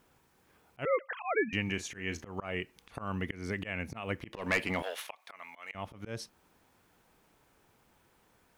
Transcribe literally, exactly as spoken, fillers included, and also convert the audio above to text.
I don't know if cottage industry is the right term because, again, it's not like people are making a whole fuck ton of money off of this.